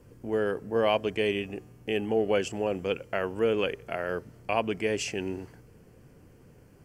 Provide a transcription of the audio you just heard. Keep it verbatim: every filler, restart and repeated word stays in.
We're, we're obligated in more ways than one, but our really, our obligation